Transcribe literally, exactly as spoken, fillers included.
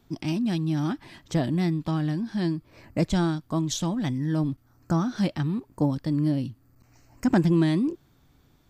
ái nhỏ nhỏ trở nên to lớn hơn để cho con số lạnh lùng có hơi ấm của tình người. Các bạn thân mến,